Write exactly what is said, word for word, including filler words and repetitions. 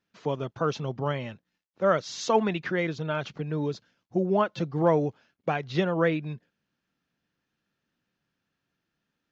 for the personal brand. There are so many creators and entrepreneurs who want to grow by generating